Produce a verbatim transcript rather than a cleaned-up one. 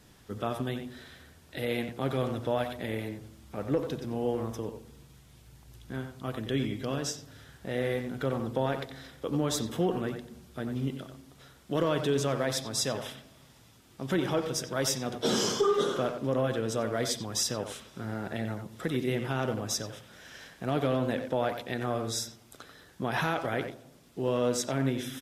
were above me, and I got on the bike and I'd looked at them all and I thought, yeah, I can do you guys. And I got on the bike, but most importantly, I knew, what I do is I race myself. I'm pretty hopeless at racing other people, but what I do is I race myself, uh, and I'm pretty damn hard on myself. And I got on that bike, and I was, my heart rate was only